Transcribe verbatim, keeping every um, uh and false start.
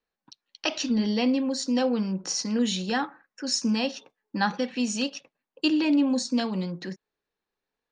Akken llan imusnawen n tesnujya, tusnakt neɣ tafizikt i llan imusnawen n tutlayt.